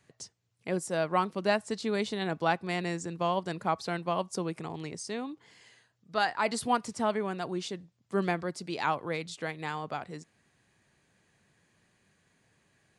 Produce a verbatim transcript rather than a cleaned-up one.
It was a wrongful death situation and a black man is involved and cops are involved, so we can only assume. But I just want to tell everyone that we should remember to be outraged right now about his